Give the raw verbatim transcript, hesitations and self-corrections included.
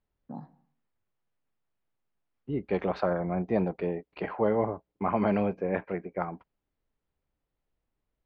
No. Y qué clase, no entiendo, qué, qué juegos más o menos ustedes practicaban.